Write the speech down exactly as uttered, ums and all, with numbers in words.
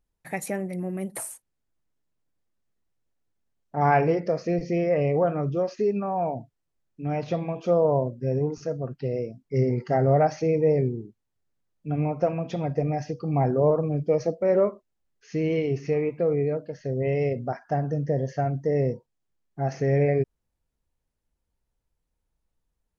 relajación del momento. Ah, listo, sí, sí. Eh, bueno, yo sí no, no he hecho mucho de dulce porque el calor así del, no me gusta mucho meterme así como al horno y todo eso, pero sí, sí he visto videos que se ve bastante interesante hacer